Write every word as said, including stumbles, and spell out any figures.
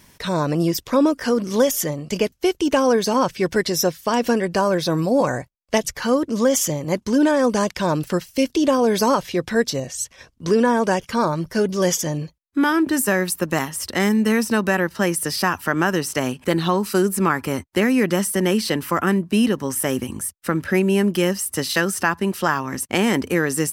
com and use promo code LISTEN to get fifty dollars off your purchase of five hundred dollars or more. That's code LISTEN at Blue Nile dot com for fifty dollars off your purchase. Blue Nile dot com, code LISTEN. Mom deserves the best, and there's no better place to shop for Mother's Day than Whole Foods Market. They're your destination for unbeatable savings, from premium gifts to show-stopping flowers and irresistible